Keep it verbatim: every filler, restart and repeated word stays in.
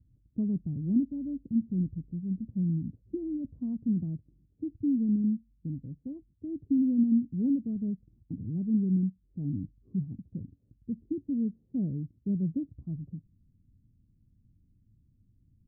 followed by Warner Brothers and Sony Pictures Entertainment. Here we are talking about fifteen women Universal, thirteen women Warner Brothers, and eleven women Sony who helped films. The future will show whether this positive